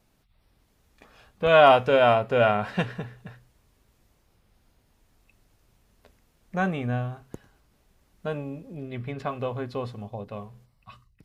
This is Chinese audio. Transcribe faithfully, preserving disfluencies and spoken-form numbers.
对啊，对啊，对啊。那你呢？那你你平常都会做什么活动？